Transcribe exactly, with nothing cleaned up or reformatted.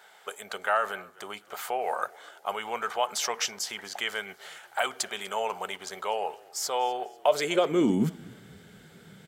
in Dungarvan the week before, and we wondered what instructions he was given out to Billy Nolan when he was in goal. So obviously he got moved.